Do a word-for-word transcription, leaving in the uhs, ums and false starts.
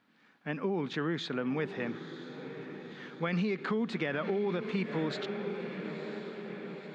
and all Jerusalem with him. When he had called together all the peoples